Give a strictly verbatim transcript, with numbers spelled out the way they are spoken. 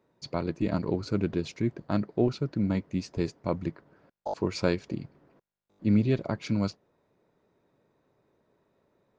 municipality and also the district, and also to make these tests public for safety. Immediate action was